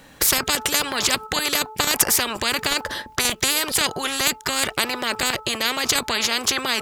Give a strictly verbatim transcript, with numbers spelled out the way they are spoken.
व्हॉट्सॲपांतल्या म्हज्या पयल्या पांच संपर्कांक पेटीएमचो उल्लेख कर आनी म्हाका इनामाच्या पयशांची म्हायती